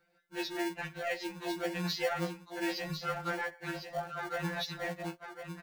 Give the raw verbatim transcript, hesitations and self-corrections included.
Desmentallar és impresmenencial, presència de caràcters de la